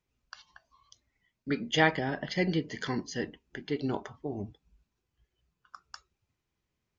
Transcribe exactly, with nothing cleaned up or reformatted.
Mick Jagger attended the concert but did not perform.